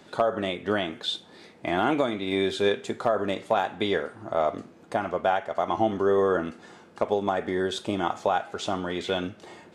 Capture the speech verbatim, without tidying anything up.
carbonate drinks. And I'm going to use it to carbonate flat beer, um, kind of a backup. I'm a home brewer and a couple of my beers came out flat for some reason.